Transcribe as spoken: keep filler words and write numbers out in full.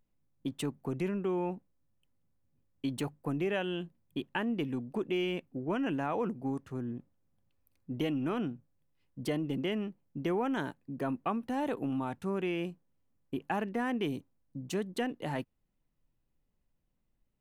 e jokkondirɗo e jokkondiral e annde lugguɗe wona laawol gootol. Nden non jannde nden nde wona ngam ɓamtaare ummaatoore e ardaande jojjanɗe hakkille.